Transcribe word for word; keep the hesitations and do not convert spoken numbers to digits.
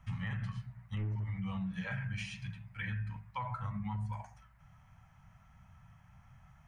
momento, incluindo uma mulher vestida de preto tocando uma flauta.